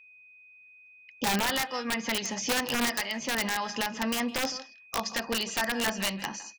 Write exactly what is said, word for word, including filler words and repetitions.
La mala comercialización y una carencia de nuevos lanzamientos obstaculizaron las ventas.